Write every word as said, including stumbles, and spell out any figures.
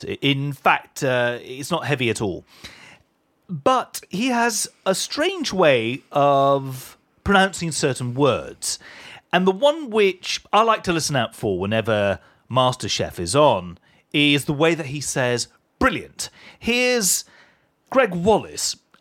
In fact, uh, it's not heavy at all. But he has a strange way of pronouncing certain words. And the one which I like to listen out for whenever MasterChef is on is the way that he says, brilliant. Here's Greg Wallace